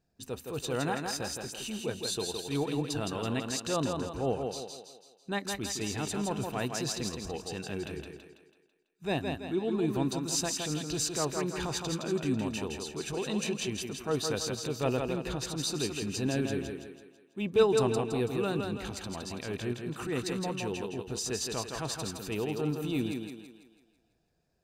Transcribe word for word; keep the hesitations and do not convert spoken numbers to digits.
the footer and access the QWeb source for your internal and external reports. Next, we see how to modify existing reports in Odoo. Then, we will move on to the section Discovering Custom Odoo Modules, which will introduce the process of developing custom solutions in Odoo. We build on what we have learned in customizing Odoo and create a module that will persist our custom field and view.